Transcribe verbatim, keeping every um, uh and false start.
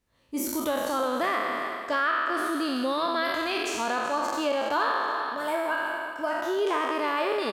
Scooter चलाउँदा कागको सुली म माथि नै छर पस्टिएर त मलाई वाकवाकी लागेर आयो नि।